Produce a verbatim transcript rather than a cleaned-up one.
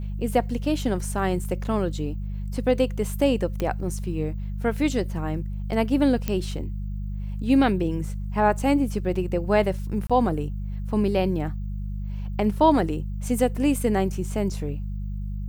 is the application of science technology to predict the state of the atmosphere for a future time and a given location. Human beings have attempted to predict the weather informally for millennia, and formally since at least the nineteenth century.